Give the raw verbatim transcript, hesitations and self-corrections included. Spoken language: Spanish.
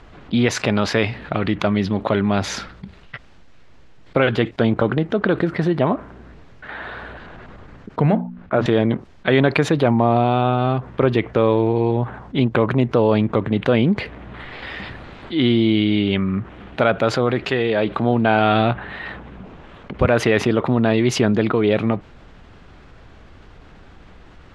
Y es que no sé ahorita mismo cuál más. Proyecto Incógnito, creo que es que se llama. ¿Cómo? Así, hay hay una que se llama Proyecto Incógnito o Incógnito inc y mm, trata sobre que hay como una, por así decirlo, como una división del gobierno